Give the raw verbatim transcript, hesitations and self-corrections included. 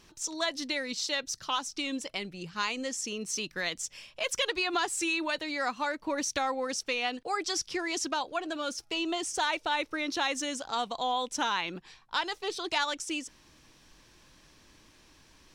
legendary ships, costumes, and behind-the-scenes secrets. It's going to be a must-see whether you're a hardcore Star Wars fan or just curious about one of the most famous sci-fi franchises of all time. Unofficial Galaxies